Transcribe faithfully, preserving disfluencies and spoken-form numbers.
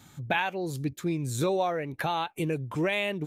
battles between Zoar and Ka in a grand